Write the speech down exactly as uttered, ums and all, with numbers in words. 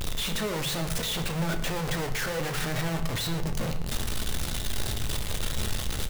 She told herself that she could not turn to a traitor for help or sympathy.